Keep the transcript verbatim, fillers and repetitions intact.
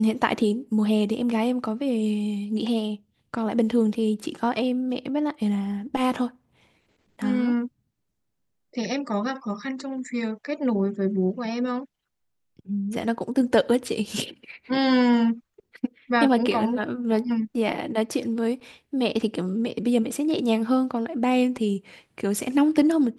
Hiện tại thì mùa hè thì em gái em có về nghỉ hè. Còn lại bình thường thì chỉ có em, mẹ với lại là ba thôi. Đó. Ừm, Thế em có gặp khó khăn trong việc kết nối với bố của em không? Ừ, dạ nó cũng tương tự á chị. Ừm, và Nhưng mà cũng kiểu có nó, nó ừm, dạ nói chuyện với mẹ thì kiểu mẹ bây giờ mẹ sẽ nhẹ nhàng hơn, còn lại ba em thì kiểu sẽ nóng tính hơn một